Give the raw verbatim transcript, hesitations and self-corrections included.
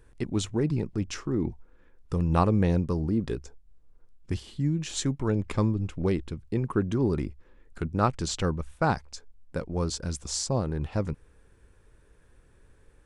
It was radiantly true, though not a man believed it. The huge superincumbent weight of incredulity could not disturb a fact that was as the sun in heaven.